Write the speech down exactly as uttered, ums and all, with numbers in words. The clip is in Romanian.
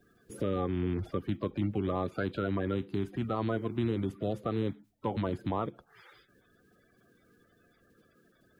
să, să fii tot timpul la, să ai cele mai noi chestii, dar am mai vorbit noi despre asta, nu e tocmai smart.